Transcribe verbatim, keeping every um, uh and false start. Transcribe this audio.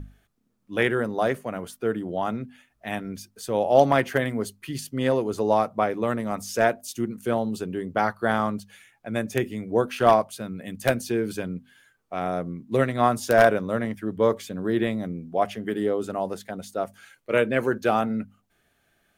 later in life when I was thirty-one. And so all my training was piecemeal. It was a lot by learning on set, student films, and doing background, and then taking workshops and intensives and um, learning on set and learning through books and reading and watching videos and all this kind of stuff. But I'd never done